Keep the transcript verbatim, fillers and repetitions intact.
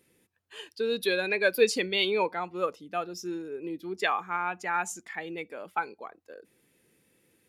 就是觉得那个最前面，因为我刚刚不是有提到，就是女主角她家是开那个饭馆的，